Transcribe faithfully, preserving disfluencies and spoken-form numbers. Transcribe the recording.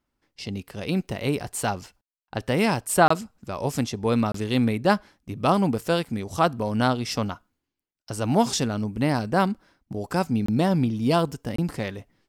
שנקראים תאי הצו. על תאי הצו והאופן שבו הם מעבירים מידע דיברנו בפרק מיוחד בעונה הראשונה. אז המוח שלנו, בני האדם, מורכב מ-מאה מיליארד תאים כאלה,